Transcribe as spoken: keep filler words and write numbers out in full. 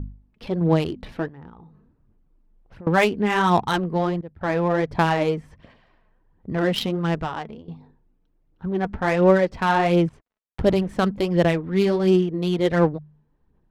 can wait for now. For right now, I'm going to prioritize nourishing my body. I'm going to prioritize putting something that I really needed or wanted